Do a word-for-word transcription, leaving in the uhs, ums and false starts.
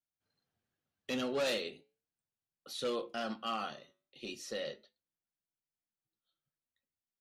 "In a way, so am I," he said.